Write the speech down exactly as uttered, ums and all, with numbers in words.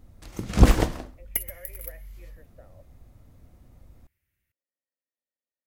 and she's already rescued herself.